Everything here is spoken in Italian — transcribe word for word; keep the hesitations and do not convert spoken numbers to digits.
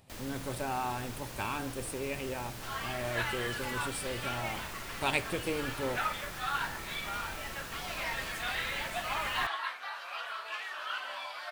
una cosa importante, seria, eh, che, che non ci sia da parecchio tempo.